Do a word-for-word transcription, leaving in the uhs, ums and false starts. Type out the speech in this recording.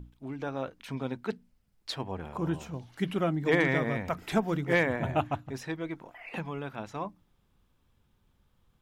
울다가 중간에 끝쳐버려요. 그렇죠. 귀뚜라미가 네. 울다가 딱 튀어버리고. 네. 네. 새벽에 몰래 몰래 가서